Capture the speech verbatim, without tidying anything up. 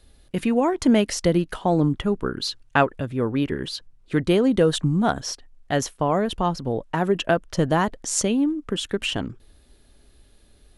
If you are to make steady column topers out of your readers, your daily dose must, as far as possible, average up to that same prescription.